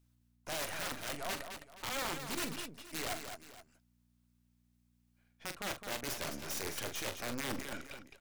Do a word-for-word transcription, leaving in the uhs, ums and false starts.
Det hade jag aldrig igen. Hekata bestämde sig för att köpa en ny mjölk.